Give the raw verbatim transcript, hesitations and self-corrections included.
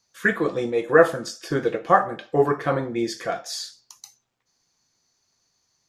frequently make reference to the department overcoming these cuts.